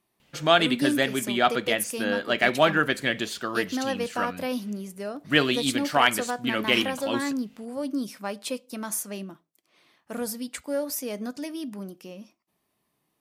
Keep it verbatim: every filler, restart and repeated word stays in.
money because then we'd be up against the, like, I wonder if it's going to discourage teams from really even trying to, you know, get even close. Původních vajíček těma svejma. Rozvíčkujou si jednotlivý buňky